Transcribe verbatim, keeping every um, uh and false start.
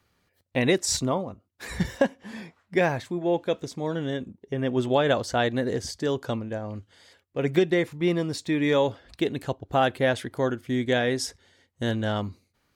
and it's snowing. Gosh, we woke up this morning and, and it was white outside, and it is still coming down. But a good day for being in the studio, getting a couple podcasts recorded for you guys, and um,